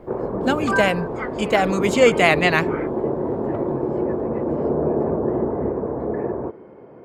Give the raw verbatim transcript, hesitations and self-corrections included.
แล้วอีแจนอีแจนมึงไปเชื่ออีแจนเนี่ยนะ